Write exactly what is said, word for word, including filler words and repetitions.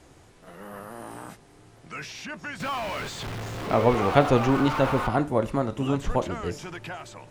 Aber komm, du kannst doch Jude nicht dafür verantwortlich machen, dass du so ein Schrott bist.